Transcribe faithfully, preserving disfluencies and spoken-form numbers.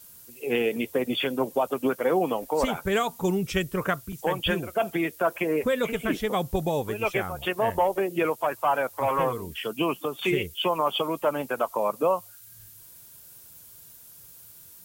Eh, mi stai dicendo un quattro due tre uno ancora? Sì, però con un centrocampista con un centrocampista che quello che sì, faceva un po' Bove, quello diciamo. che faceva eh. Bove glielo fai fare al Paolo Ruscio, giusto? Sì, sì, sono assolutamente d'accordo.